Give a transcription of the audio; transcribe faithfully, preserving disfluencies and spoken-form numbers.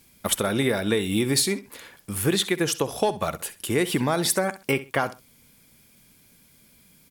Αυστραλία, λέει η είδηση, βρίσκεται στο Χόμπαρτ και έχει μάλιστα εκατό